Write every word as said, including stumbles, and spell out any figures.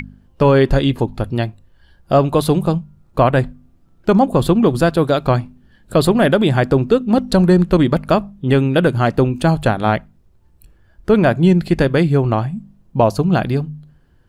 Tôi thay y phục thật nhanh. Ông có súng không? Có đây. Tôi móc khẩu súng lục ra cho gã coi. Khẩu súng này đã bị Hải Tùng tước mất trong đêm tôi bị bắt cóc, nhưng đã được Hải Tùng trao trả lại. Tôi ngạc nhiên khi thấy bấy Hiếu nói, bỏ súng lại đi ông.